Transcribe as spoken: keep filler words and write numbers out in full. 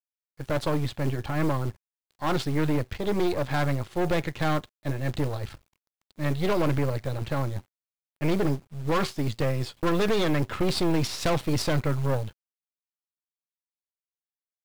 if that's all you spend your time on, honestly, you're the epitome of having a full bank account and an empty life. And you don't want to be like that, I'm telling you. And even worse these days, we're living in an increasingly selfie-centered world.